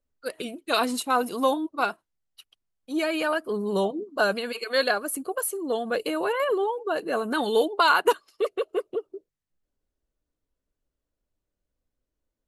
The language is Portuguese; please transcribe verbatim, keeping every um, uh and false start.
Então, a gente fala de lomba. E aí ela, lomba? Minha amiga me olhava assim, como assim lomba? Eu, é lomba. Ela, não, lombada.